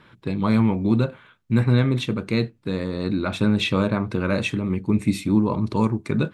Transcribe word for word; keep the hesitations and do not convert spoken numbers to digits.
ميه موجوده، ان احنا نعمل شبكات آه، عشان الشوارع ما تغرقش لما يكون في سيول وامطار وكده.